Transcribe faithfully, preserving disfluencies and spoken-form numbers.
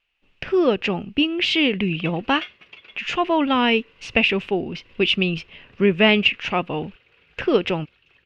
特种兵式旅游吧。To travel like special force, which means revenge travel. 特种